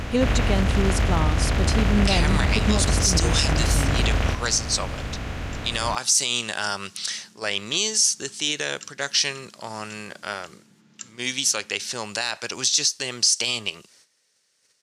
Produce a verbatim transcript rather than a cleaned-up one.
He looked again through his glass, but even then camera he could not still had the theatre presence of it. You know, I've seen um, Les Mis, the theatre production on um, movies, like they filmed that, but it was just them standing.